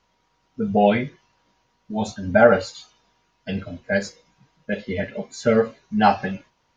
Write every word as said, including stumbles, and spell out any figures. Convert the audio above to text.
The boy was embarrassed and confessed that he had observed nothing.